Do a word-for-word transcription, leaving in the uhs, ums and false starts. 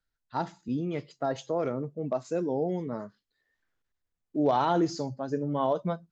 Rafinha, que está estourando com o Barcelona. O Alisson fazendo uma ótima